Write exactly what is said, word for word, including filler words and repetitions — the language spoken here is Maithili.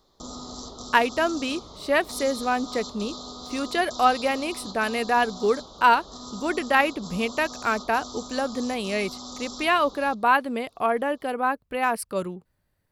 आइटम बी शेफ़ शेजवान चटनी, फ्यूचर ऑर्गेनिक्स दानेदार गुड़ आ गुडडाइट भेँटक आटा उपलब्ध नहि अछि, कृपया ओकरा बादमे ऑर्डर करबाक प्रयास करू।